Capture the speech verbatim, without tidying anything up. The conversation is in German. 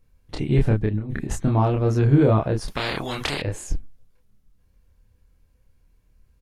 T E-Verbindung ist normalerweise höher als bei U M T S.